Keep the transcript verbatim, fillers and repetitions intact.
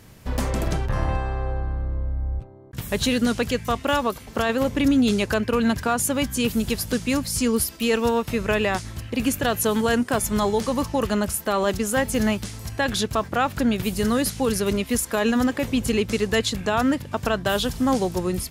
Очередной пакет поправок в правила применения контрольно-кассовой техники вступил в силу с первого февраля. Регистрация онлайн-касс в налоговых органах стала обязательной. Также поправками введено использование фискального накопителя и передача данных о продажах в налоговую инспекцию.